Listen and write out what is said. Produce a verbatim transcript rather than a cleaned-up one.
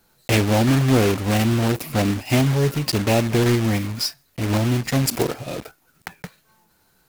A Roman road ran north from Hamworthy to Badbury Rings, a Roman transport hub.